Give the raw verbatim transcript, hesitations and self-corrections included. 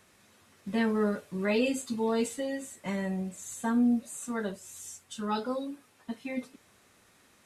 There were raised voices, and some sort of struggle appeared to be.